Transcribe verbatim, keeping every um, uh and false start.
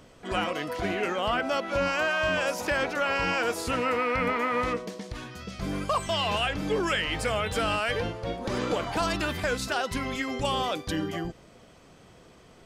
Loud and clear, I'm the best hairdresser. I'm great, aren't I? What kind of hairstyle do you want? Do you